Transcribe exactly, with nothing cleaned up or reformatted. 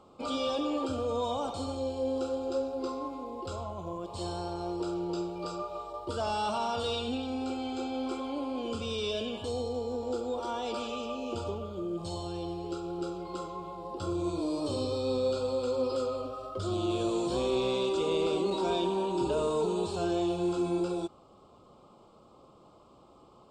chiến mùa thu có chàng già lính biển khu ai đi tung hoành chiều về trên cánh đồng xanh.